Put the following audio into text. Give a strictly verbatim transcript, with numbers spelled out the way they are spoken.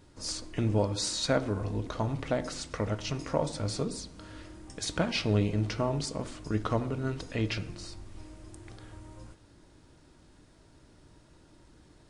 involves several complex production processes, especially in terms of recombinant agents.